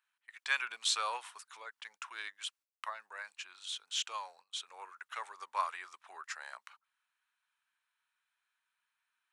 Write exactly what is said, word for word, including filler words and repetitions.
He contented himself with collecting twigs, pine branches, and stones in order to cover the body of the poor tramp.